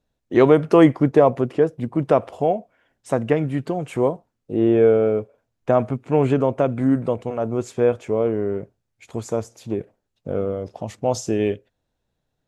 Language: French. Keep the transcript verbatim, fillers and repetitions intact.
Et en même temps, écouter un podcast, du coup, tu apprends, ça te gagne du temps, tu vois. Et euh, tu es un peu plongé dans ta bulle, dans ton atmosphère, tu vois. Je, je trouve ça stylé. Euh, franchement, c'est...